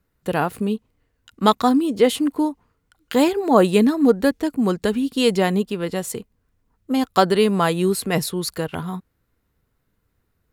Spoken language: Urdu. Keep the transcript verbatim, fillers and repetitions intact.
طراف میں مقامی جشن کو غیر معینہ مدت تک ملتوی کیے جانے کی وجہ سے میں قدرے مایوس محسوس کر رہا ہوں۔